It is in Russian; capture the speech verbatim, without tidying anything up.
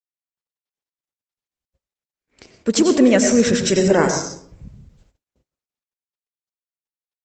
Почему ты меня слышишь через раз?